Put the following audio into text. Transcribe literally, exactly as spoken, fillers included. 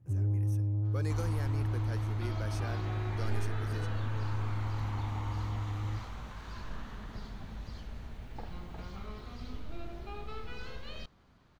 نظر میرسه. با نگاهی عمیق به تجربه بشر، دانش پزشکی